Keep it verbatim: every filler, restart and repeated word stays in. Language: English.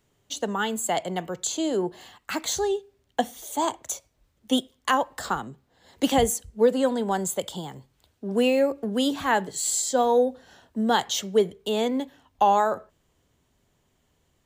the mindset. And number two, actually affect the outcome, because we're the only ones that can. We're, we have so much within our